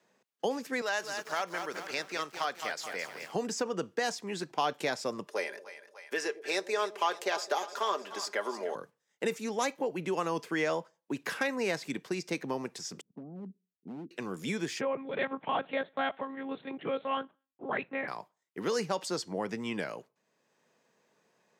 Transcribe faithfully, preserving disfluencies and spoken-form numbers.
Only Three Lads is a proud member of the Pantheon Podcast family, home to some of the best music podcasts on the planet. Visit pantheon podcast dot com to discover more. And if you like what we do on O three L, we kindly ask you to please take a moment to subscribe and review the show on whatever podcast platform you're listening to us on right now. It really helps us more than you know.